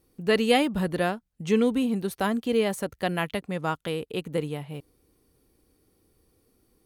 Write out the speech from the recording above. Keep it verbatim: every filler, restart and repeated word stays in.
دریائے بھدرا جنوبی ہندوستان کی ریاست کرناٹک میں واقع ایک دریا ہے۔